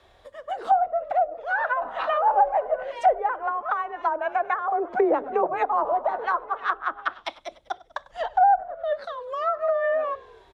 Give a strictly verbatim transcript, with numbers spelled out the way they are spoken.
มันคอยมันเป็นข้าวแล้วมันฉันฉันอยากร้องไห้แต่ตอนนั้นหน้ามันเปียกดูไม่ออกว่าฉันร้องไห้